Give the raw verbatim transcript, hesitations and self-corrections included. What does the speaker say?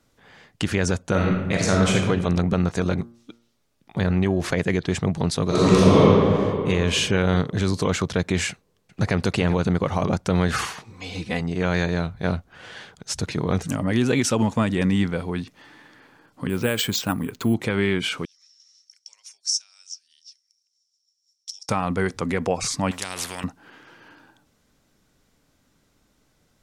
kifejezetten érzelmesek, vagy vannak benne tényleg olyan jó fejtegető és megboncolgató. És, és az utolsó track is nekem tök ilyen volt, amikor hallgattam, hogy fú, még ennyi, ja, ja, ja, ja. Ez tök jó volt. Ja, meg az egész albumnak van egy ilyen íve, hogy, hogy az első szám ugye túl kevés, hogy parafogszáz, így totál bejött a gebasz, nagy gáz van.